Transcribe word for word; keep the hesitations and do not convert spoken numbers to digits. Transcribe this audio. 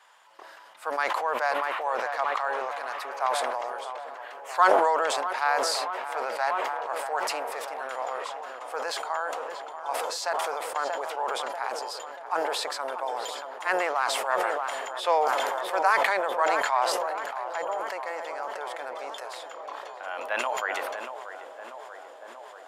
For my Corvette or the Cup car, you're looking at two thousand dollars. Front rotors and pads for the Vet are fourteen, fifteen hundred dollars. For this car, off a set for the front with rotors and pads is under six hundred dollars, and they last forever. So for that kind of running cost, I don't think anything out there is going to beat this. Um, they're not very different. They're not very different.